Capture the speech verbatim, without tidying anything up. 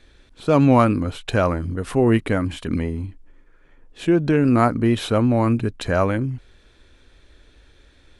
Someone must tell him before he comes to me. Should there not be someone to tell him?